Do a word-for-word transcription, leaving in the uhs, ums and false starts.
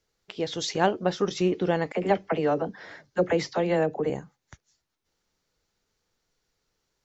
La jerarquia social va sorgir durant aquest llarg període de prehistòria de Corea.